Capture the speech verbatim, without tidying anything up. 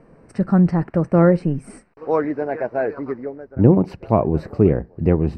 to contact authorities. Nuant's plot was clear. There was